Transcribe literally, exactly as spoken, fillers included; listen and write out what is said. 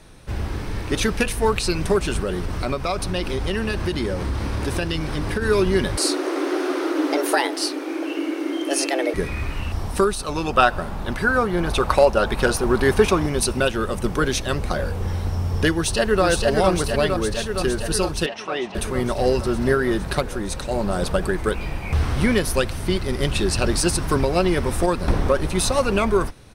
Get your pitchforks and torches ready. I'm about to make an internet video defending Imperial units. In France. This is gonna be good. First, a little background. Imperial units are called that because they were the official units of measure of the British Empire. They were standardized, standardized along with standard language standard to facilitate trade between all of the myriad countries colonized by Great Britain. Units like feet and inches had existed for millennia before them, but if you saw the number of